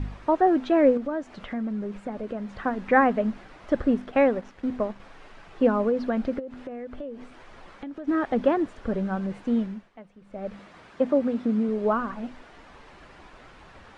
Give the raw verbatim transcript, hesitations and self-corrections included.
Although Jerry was determinedly set against hard driving to please careless people, he always went a good fair pace, and was not against putting on the steam, as he said, if only he knew why.